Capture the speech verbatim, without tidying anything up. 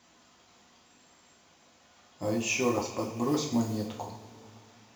а еще раз подбрось монетку